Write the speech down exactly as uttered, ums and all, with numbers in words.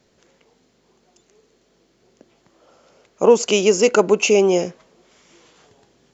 русский язык обучение